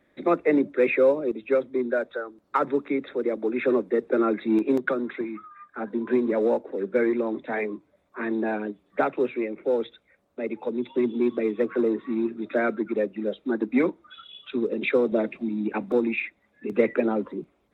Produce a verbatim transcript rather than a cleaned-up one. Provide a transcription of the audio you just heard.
It's not any pressure. It's just been that um, advocates for the abolition of death penalty in countries have been doing their work for a very long time. And uh, that was reinforced by the commitment made by His Excellency, retired Brigadier Julius Maada Bio, to ensure that we abolish the death penalty.